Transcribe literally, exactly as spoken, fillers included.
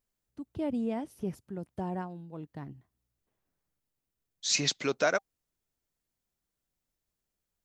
¿Tú qué harías si explotara un volcán? Si explotara,